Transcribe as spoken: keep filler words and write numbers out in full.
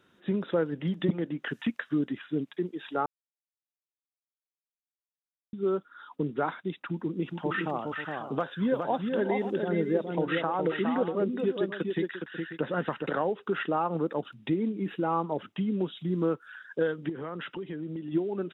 beziehungsweise die Dinge, die kritikwürdig sind im Islam, und sachlich tut und nicht pauschal. Was wir Was oft wir erleben, oft ist eine sehr pauschale, undifferenzierte Kritik, Kritik, dass einfach draufgeschlagen wird auf den Islam, auf die Muslime. Wir hören Sprüche wie Millionen